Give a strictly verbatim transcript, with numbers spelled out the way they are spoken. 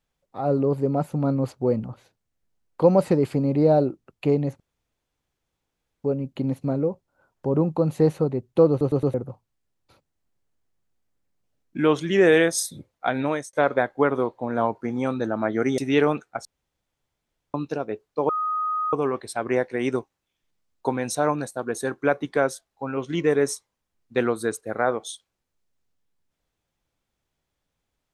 a los demás humanos buenos. ¿Cómo se definiría al- quién es bueno y quién es malo? Por un consenso de todos los cerdos. Los líderes, al no estar de acuerdo con la opinión de la mayoría, decidieron hacer contra de todo, todo lo que se habría creído. Comenzaron a establecer pláticas con los líderes de los desterrados.